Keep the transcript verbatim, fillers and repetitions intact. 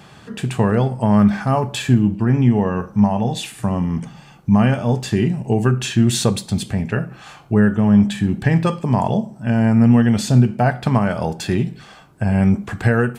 Tutorial on how to bring your models from Maya L T over to Substance Painter. We're going to paint up the model and then we're going to send it back to Maya L T and prepare it